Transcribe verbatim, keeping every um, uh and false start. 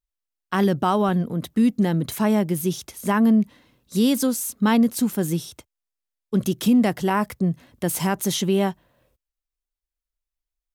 Alle Bauern und Büdner mit Feiergesicht sangen »Jesus, meine Zuversicht«, und die Kinder klagten, das Herze schwer,